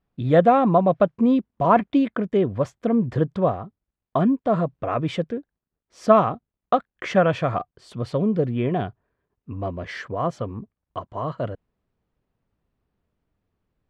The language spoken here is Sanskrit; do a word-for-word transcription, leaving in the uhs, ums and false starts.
यदा मम पत्नी पार्टी कृते वस्त्रं धृत्वा अन्तः प्राविशत् सा अक्षरशः स्वसौन्दर्येण मम श्वासम् अपाहरत्।